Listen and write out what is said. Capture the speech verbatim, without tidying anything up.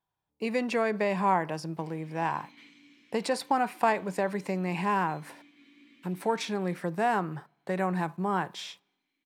Even Joy Behar doesn't believe that. They just want to fight with everything they have. Unfortunately for them, they don't have much.